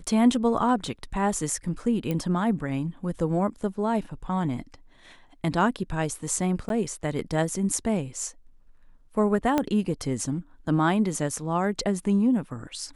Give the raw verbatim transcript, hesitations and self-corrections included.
tangible object passes complete into my brain with the warmth of life upon it, and occupies the same place that it does in space. For without egotism, the mind is as large as the universe.